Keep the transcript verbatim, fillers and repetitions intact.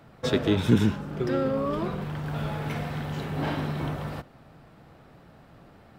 Shaky. Two.